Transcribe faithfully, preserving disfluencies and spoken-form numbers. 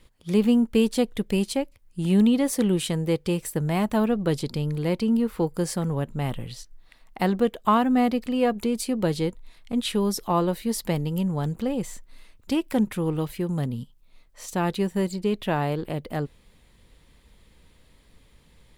Living paycheck to paycheck? You need a solution that takes the math out of budgeting, letting you focus on what matters. Albert automatically updates your budget and shows all of your spending in one place. Take control of your money. Start your thirty-day trial at Albert.